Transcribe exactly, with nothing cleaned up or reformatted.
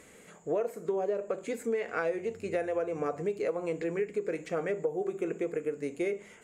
वर्ष दो हज़ार पच्चीस में आयोजित की जाने वाली माध्यमिक एवं इंटरमीडिएट की परीक्षा में बहुविकल्पीय प्रकृति के